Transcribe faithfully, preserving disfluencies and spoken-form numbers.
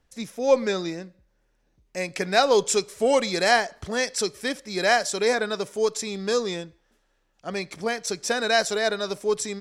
sixty-four million dollars, and Canelo took forty of that. Plant took fifty of that, so they had another fourteen million dollars. I mean, Plant took ten of that, so they had another fourteen